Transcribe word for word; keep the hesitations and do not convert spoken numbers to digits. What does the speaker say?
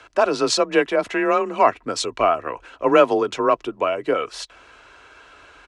That is a subject after your own heart, Messer Pyro, a revel interrupted by a ghost.